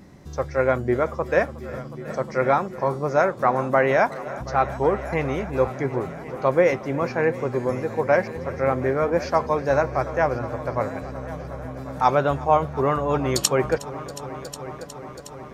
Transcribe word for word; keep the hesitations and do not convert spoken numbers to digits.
চট্টগ্রাম বিভাগ হতে চট্টগ্রাম, কক্সবাজার, ব্রাহ্মণবাড়িয়া, চাঁদপুর, ফেনী, লক্ষ্মীপুর। তবে এতিম ও শারীরিক প্রতিবন্ধী কোটায় চট্টগ্রাম বিভাগের সকল জেলার প্রার্থী আবেদন করতে পারবেন। আবেদন ফর্ম পূরণ ও নিয়োগ পরীক্ষা